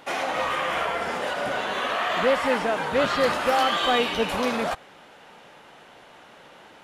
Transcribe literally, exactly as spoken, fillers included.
This is a vicious dogfight between the